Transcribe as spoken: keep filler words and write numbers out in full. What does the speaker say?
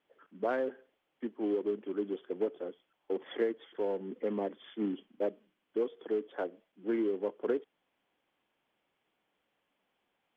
by people who are going to register voters, or threats from M R C, that those threats have really evaporated.